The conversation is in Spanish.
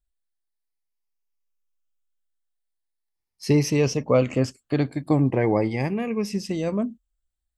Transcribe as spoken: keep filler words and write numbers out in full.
Sí, sí, ya sé cuál, que es, creo que con Raguayana, algo así se llaman.